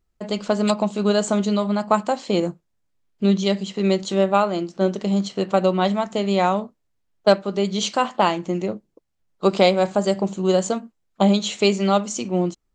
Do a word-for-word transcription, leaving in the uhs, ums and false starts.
Vai ter que fazer uma configuração de novo na quarta-feira, no dia que o experimento estiver valendo. Tanto que a gente preparou mais material para poder descartar, entendeu? Porque aí vai fazer a configuração. A gente fez em nove segundos.